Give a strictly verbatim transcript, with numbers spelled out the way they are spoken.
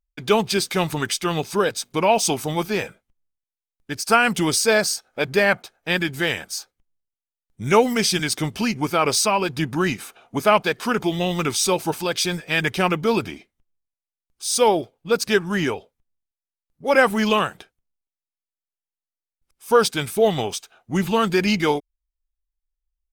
don't just come from external threats, but also from within. It's time to assess, adapt, and advance. No mission is complete without a solid debrief, without that critical moment of self-reflection and accountability. So, let's get real. What have we learned? First and foremost, we've learned that ego